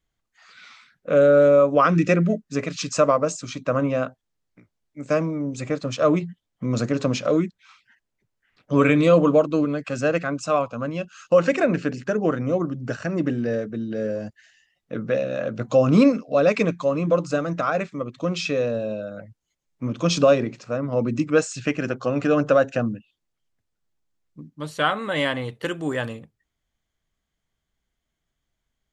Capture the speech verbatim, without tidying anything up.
أه وعندي تربو ذاكرت شيت سبعة بس، وشيت تمانية فاهم ذاكرته مش قوي، مذاكرته مش قوي. والرينيوبل برضه كذلك عندي سبعة وثمانية. هو الفكره ان في التربو والرينيوبل بتدخلني بال بال ب- بقوانين، ولكن القوانين برضه زي ما انت عارف ما بتكونش ما بتكونش دايركت، فاهم؟ هو بيديك بس فكره القانون كده وانت بقى تكمل. بس يا عم يعني التربو يعني